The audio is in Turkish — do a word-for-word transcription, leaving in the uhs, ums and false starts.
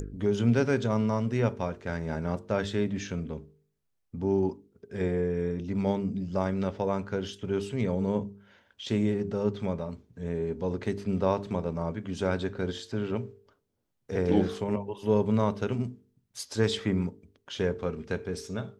Gözümde de canlandı yaparken yani. Hatta şey düşündüm. Bu eee, limon lime'la falan karıştırıyorsun ya onu şeyi dağıtmadan eee, balık etini dağıtmadan abi güzelce karıştırırım. Eee, Of. Sonra buzdolabına atarım. Streç film şey yaparım tepesine.